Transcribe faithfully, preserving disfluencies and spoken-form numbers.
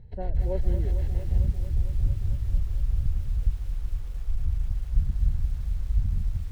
That wasn't you.